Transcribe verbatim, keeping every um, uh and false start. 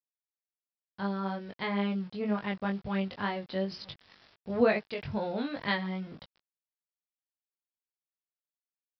Um, and you know, at one point I've just worked at home and